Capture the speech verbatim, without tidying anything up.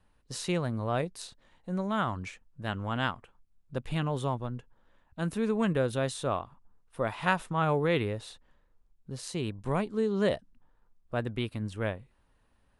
The ceiling lights in the lounge then went out. The panels opened, and through the windows I saw, for a half-mile radius, the sea brightly lit by the beacon's ray.